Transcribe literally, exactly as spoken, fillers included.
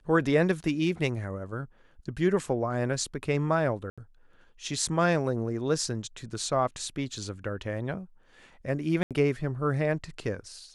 Toward the end of the evening, however, the beautiful lioness became milder. She smilingly listened to the soft speeches of D'Artagnan, and even gave him her hand to kiss.